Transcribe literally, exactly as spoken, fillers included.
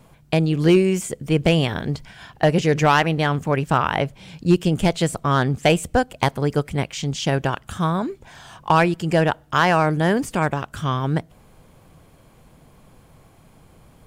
and you lose the band because uh, you're driving down forty-five, you can catch us on Facebook at the legal connection show dot com, or you can go to I R Lone Star dot com